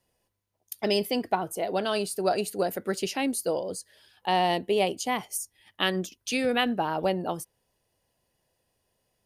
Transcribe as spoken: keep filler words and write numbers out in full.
I mean, think about it. When I used to work, I used to work for British Home Stores, uh, B H S. And do you remember when I was